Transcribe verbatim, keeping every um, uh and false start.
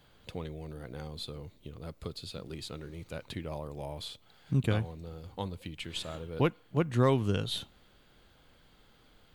twenty-one right now, so you know that puts us at least underneath that two dollar loss. Okay. On the on the future side of it. What what drove this?